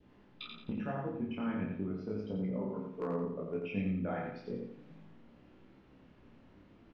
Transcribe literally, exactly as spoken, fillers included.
He traveled to China to assist in the overthrow of the Qing dynasty.